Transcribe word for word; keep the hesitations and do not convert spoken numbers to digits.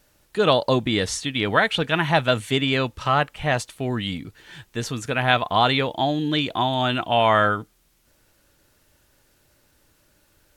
Good old O B S Studio. We're actually going to have a video podcast for you. This one's going to have audio only on our